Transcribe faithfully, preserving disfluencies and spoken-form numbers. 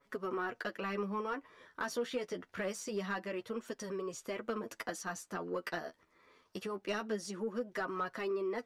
በማርቀቅ ላይ መሆኗን አሶሺየትድ ፕሬስ የሀገሪቱን ፍትህ ሚኒስቴር በመጥቀስ አስታወቀ። ኢትዮጵያ በዚሁ ህግ አማካኝነት